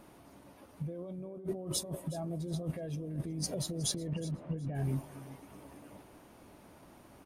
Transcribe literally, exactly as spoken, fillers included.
There were no reports of damages or casualties associated with Danny.